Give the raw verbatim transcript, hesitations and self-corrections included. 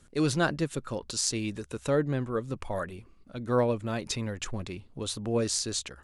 It was not difficult to see that the third member of the party, a girl of nineteen or twenty, was the boy's sister.